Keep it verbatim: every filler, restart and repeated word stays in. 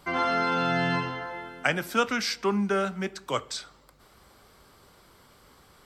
Eine Viertelstunde mit Gott.